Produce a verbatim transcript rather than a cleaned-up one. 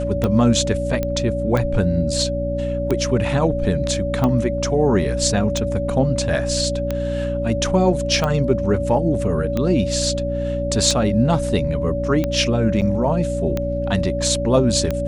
with the most effective weapons, which would help him to come victorious out of the contest. A twelve-chambered revolver at least, to say nothing of a breech-loading rifle and explosive